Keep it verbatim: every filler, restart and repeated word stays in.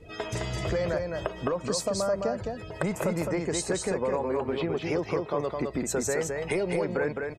Kleine blokjes van maken. Niet van die dikke stukken, waarom je aubergine moet heel krokant op die pizza zijn. Heel mooi bruin.